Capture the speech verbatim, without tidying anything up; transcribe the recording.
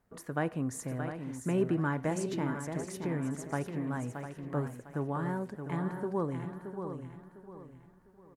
The Viking sail may be my best chance to experience Viking life, both the wild and the woolly.